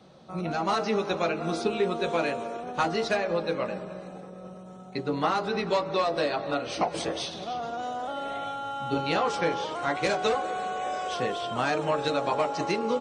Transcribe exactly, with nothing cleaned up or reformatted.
আপনি নামাজি হতে পারেন, মুসল্লি হতে পারেন, হাজী সাহেব হতে পারেন, কিন্তু মা যদি বদদোয়া দেয় আপনার সব শেষ, দুনিয়াও শেষ, আখিরাতও শেষ। মায়ের মর্যাদা বাবার চেয়ে তিন গুণ।